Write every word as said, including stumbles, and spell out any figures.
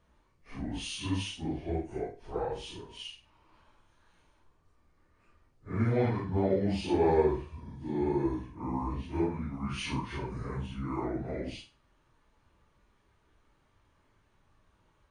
to assist the hookup process. Anyone that knows uh, the, or has done any research on the M Z Aero knows